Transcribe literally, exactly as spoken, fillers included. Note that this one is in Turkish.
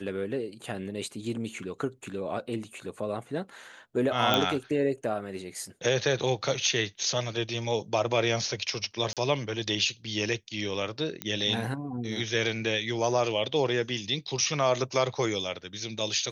böyle kendine işte yirmi kilo, kırk kilo, elli kilo falan filan böyle ağırlık Ha. ekleyerek devam edeceksin. Evet evet, o ka- şey sana dediğim o Barbarians'taki çocuklar falan böyle değişik bir yelek giyiyorlardı. Yeleğin Aha, aynen. üzerinde yuvalar vardı. Oraya bildiğin kurşun ağırlıklar koyuyorlardı. Bizim dalışta